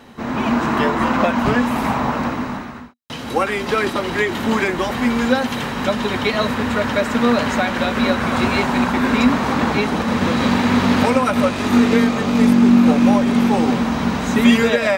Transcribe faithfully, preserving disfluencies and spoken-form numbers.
But first, want to enjoy some great food and golfing with us? Come to the K L Food Truck Festival at Sime Darby L P G A twenty fifteen on eighth of October. Follow us on Instagram and Facebook for more info. See, See you there! there.